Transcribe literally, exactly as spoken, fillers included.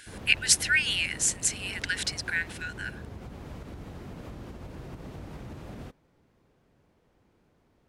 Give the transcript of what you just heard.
It was three years since he had left his grandfather.